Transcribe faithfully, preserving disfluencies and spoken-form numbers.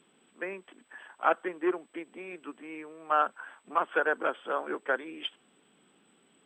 atender um pedido de uma, uma celebração eucarística.